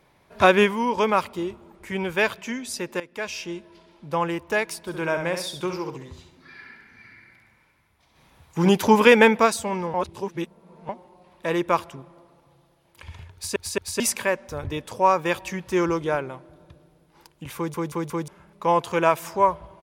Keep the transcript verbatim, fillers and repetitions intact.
Avez-vous remarqué qu'une vertu s'était cachée dans les textes de la messe d'aujourd'hui? Vous n'y trouverez même pas son nom, elle est partout. C'est discrète des trois vertus théologales. Il faut dire qu'entre la foi